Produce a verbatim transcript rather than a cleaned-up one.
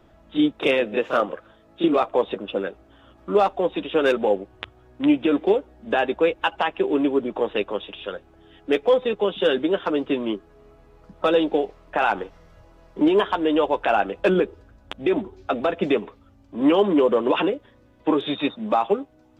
ci quinze décembre ci loi constitutionnelle loi constitutionnelle boobu ñu jël ko daal di koy attaquer au niveau du conseil constitutionnel mais conseil constitutionnel bi nga xamante ni fa lañ ko kalaame ñi nga xam ne ñoo ko kalaame ëllëg démb ak barki démb ñoom ñoo doon wax ne processus bi baaxul